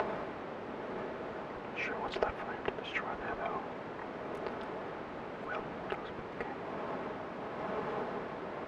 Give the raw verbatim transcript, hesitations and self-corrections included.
Not sure what's left for him to destroy there, though. Well,